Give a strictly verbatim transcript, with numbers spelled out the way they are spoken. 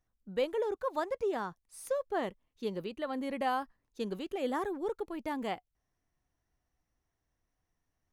பெங்களூருக்கு வந்துட்டியா? சூப்பர். எங்க வீட்ல வந்து இருடா. எங்க வீட்ல எல்லாரும் ஊருக்கு போய்ட்டாங்க.